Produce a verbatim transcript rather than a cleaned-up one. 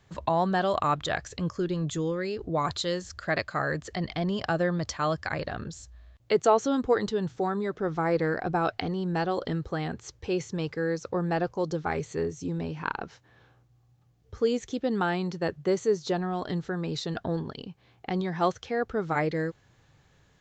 of all metal objects, including jewelry, watches, credit cards, and any other metallic items. It's also important to inform your provider about any metal implants, pacemakers, or medical devices you may have. Please keep in mind that this is general information only, and your healthcare provider